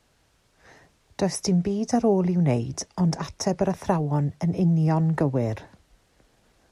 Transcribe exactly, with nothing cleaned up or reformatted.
Does dim byd ar ôl i'w wneud ond ateb yr athrawon yn union gywir.